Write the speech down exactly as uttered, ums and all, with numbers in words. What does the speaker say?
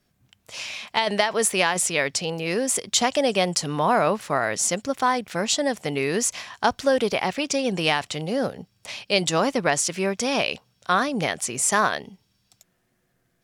And that was the I C R T News. Check in again tomorrow for our simplified version of the news, uploaded every day in the afternoon. Enjoy the rest of your day. I'm Nancy Sun.